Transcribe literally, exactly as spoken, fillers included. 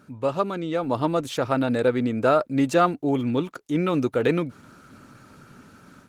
ಬಹಮನಿಯ ಮಹಮದ್ ಷಹನ ನೆರವಿನಿಂದ ನಿಜಾಮ್ ಉಲ್ ಮುಲ್ಕ್ ಇನ್ನೊಂದು ಕಡೆ ನುಗ್ಗಿ